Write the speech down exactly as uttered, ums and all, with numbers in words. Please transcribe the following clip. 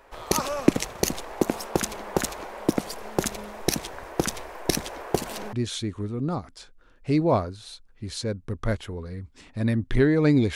His secret or not. He was, he said perpetually, an imperial Englishman.